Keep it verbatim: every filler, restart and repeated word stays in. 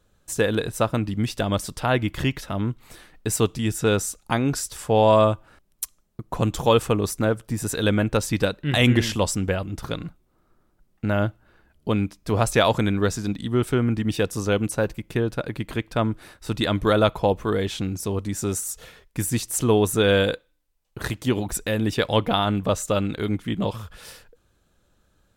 der Sachen, die mich damals total gekriegt haben, ist so dieses Angst vor Kontrollverlust, ne? Dieses Element, dass sie da mhm. eingeschlossen werden drin. Ne? Und du hast ja auch in den Resident Evil-Filmen, die mich ja zur selben Zeit gekillt, gekriegt haben, so die Umbrella Corporation, so dieses gesichtslose, regierungsähnliche Organ, was dann irgendwie noch